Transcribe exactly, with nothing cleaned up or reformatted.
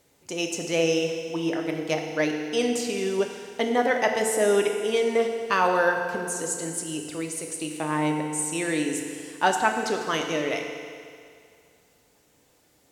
Day today, we are going to get right into another episode in our Consistency three sixty-five series. I was talking to a client the other day,